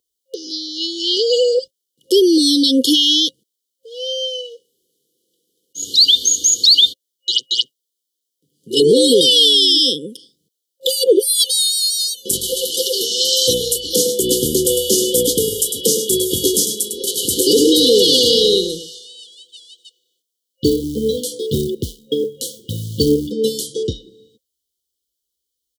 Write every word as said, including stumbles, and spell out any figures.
Good morning, Kate. Good morning. Good morning. Good morning.